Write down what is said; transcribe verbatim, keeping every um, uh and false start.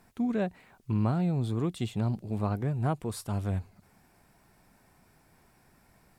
które mają zwrócić nam uwagę na postawę